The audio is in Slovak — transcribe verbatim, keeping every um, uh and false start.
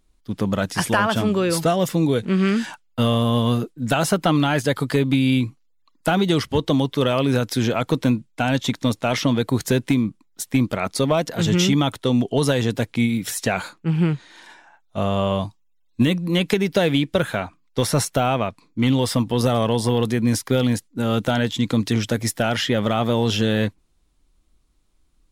túto Bratislavčan. A stále fungujú. Stále funguje. Mm-hmm. Uh, dá sa tam nájsť ako keby... Tam ide už potom o tú realizáciu, že ako ten tanečník v tom staršom veku chce tým, s tým pracovať a mm-hmm. že či má k tomu ozaj že taký vzťah. Mm-hmm. Uh, nie, niekedy to aj výprcha. To sa stáva. Minulo som pozeral rozhovor s jedným skvelým uh, tanečníkom, tiež už taký starší, a vravel, že